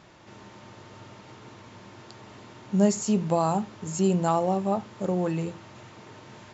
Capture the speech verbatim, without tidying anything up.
насиба зейналова роли